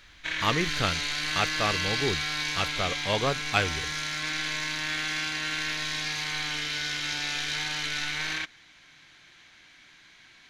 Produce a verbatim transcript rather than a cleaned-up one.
আমির খান আর তার মগজ আর তার অগাধ আয়োজন।